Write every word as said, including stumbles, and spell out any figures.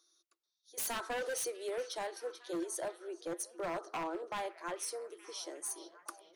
He suffered a severe childhood case of rickets brought on by a calcium deficiency.